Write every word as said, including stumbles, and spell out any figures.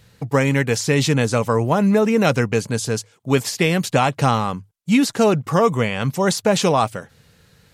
Brainerd Decision has over one million other businesses with Stamps dot com. Use code PROGRAM for a special offer.